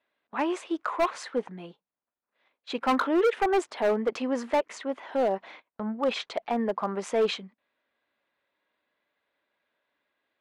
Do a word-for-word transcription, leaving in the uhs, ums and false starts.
Why is he cross with me? She concluded from his tone that he was vexed with her and wished to end the conversation.